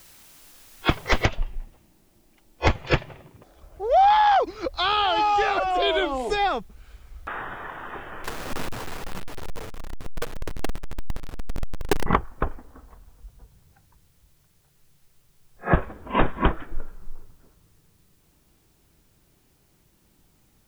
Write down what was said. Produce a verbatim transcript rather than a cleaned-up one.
Woo! Oh, he guillotined himself!